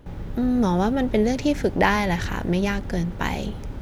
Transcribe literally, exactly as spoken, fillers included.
อืมหมอว่ามันเป็นเรื่องที่ฝึกได้แหละค่ะไม่ยากเกินไป